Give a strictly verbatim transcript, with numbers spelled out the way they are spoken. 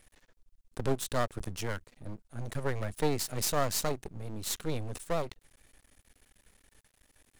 The boat stopped with a jerk, and uncovering my face, I saw a sight that made me scream with fright.